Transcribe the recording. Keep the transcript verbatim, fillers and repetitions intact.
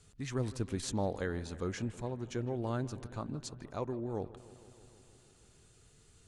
These relatively small areas of ocean follow the general lines of the continents of the outer world.